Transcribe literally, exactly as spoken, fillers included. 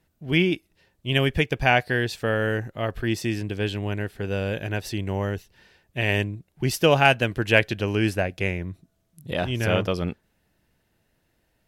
We, you know, we picked the Packers for our preseason division winner for the N F C North, and we still had them projected to lose that game. Yeah, you know, so it doesn't.